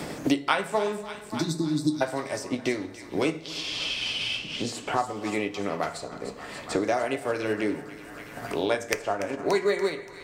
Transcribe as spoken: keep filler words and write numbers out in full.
The iPhone, iPhone S E two, which is probably you need to know about something. So without any further ado, let's get started. Wait, wait, wait.